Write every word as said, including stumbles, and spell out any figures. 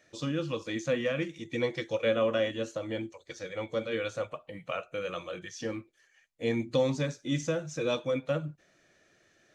suyos, los de Isa y Ari, y tienen que correr ahora ellas también porque se dieron cuenta y ahora están pa- en parte de la maldición. Entonces Isa se da cuenta